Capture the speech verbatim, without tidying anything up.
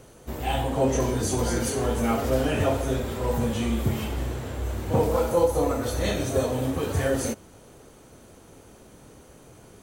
Agricultural resources towards an output, and it helps the growth in G D P. But what folks don't understand is that when you put tariffs in